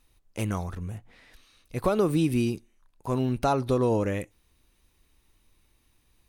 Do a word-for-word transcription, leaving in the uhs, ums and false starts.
enorme. E quando vivi con un tal dolore